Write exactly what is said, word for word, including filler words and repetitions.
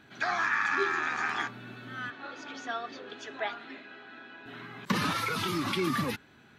Mystery solved. It's your breath.